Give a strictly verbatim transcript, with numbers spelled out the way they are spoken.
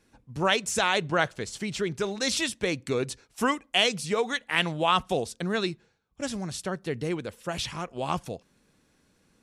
Brightside Breakfast, featuring delicious baked goods, fruit, eggs, yogurt, and waffles. And really, who doesn't want to start their day with a fresh hot waffle?